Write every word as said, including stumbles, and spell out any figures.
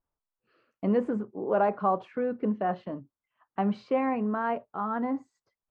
And this is what I call true confession. I'm sharing my honest